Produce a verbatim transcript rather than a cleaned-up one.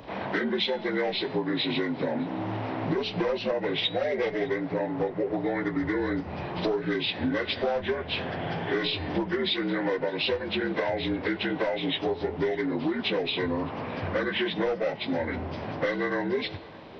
into something else that produces income. This does have a small level of income, but what we're going to be doing for his next projects is producing him about a seventeen thousand, eighteen thousand square foot building, a retail center, and it's just mailbox money. And then on this